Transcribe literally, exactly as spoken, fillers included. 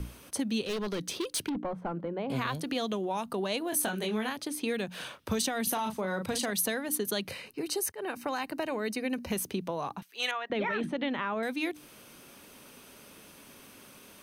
to be able to teach people something. They mm-hmm. have to be able to walk away with something. We're not just here to push our software or push our services. Like, you're just going to, for lack of better words, you're going to piss people off. You know, they yeah. wasted an hour of your